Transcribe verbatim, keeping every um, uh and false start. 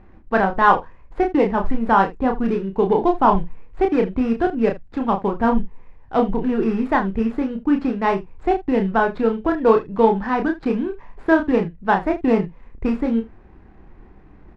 và Đào tạo xét tuyển học sinh giỏi theo quy định của Bộ Quốc phòng, xét điểm thi tốt nghiệp trung học phổ thông. Ông cũng lưu ý rằng thí sinh quy trình này xét tuyển vào trường quân đội gồm hai bước chính, sơ tuyển và xét tuyển. Thí sinh